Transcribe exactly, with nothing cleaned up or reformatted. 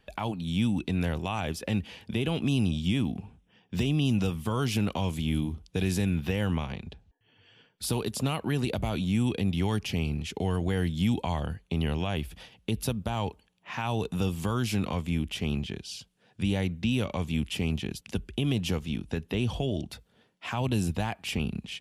out you in their lives. And they don't mean you. They mean the version of you that is in their mind. So it's not really about you and your change or where you are in your life. It's about how the version of you changes. The idea of you changes. The image of you that they hold. How does that change?